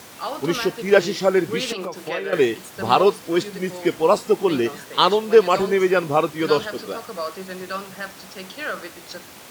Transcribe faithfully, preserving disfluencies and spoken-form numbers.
উনিশশো তিরাশি সালের বিশ্বকাপ ফাইনালে ভারত ওয়েস্ট ইন্ডিজকে পরাস্ত করলে আনন্দে মাঠে নেমে যান ভারতীয় দর্শকরা।